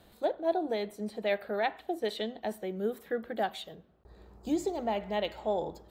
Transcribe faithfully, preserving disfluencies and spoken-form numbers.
Flip metal lids into their correct position as they move through production. Using a magnetic hold,